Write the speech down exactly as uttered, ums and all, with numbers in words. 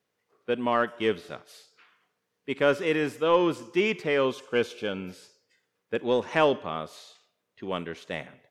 that Mark gives us, because it is those details, Christians, that will help us to understand.